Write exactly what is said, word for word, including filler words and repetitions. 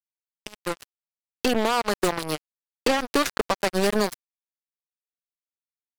И мамы дома нет, и Антошка пока не вернулся.